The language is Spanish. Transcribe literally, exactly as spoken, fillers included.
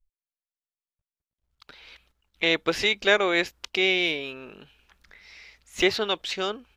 Eh, pues sí, claro, es que sí es una opción,